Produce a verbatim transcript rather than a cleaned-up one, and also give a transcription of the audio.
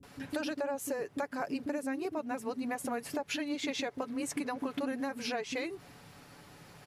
To, że teraz taka impreza nie pod nazwą Dni Miasta Małych Została, przeniesie się pod Miejski Dom Kultury na wrzesień,